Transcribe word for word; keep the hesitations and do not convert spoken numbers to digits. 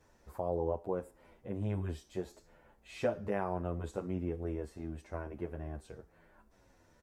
follow up with, and he was just shut down almost immediately as he was trying to give an answer.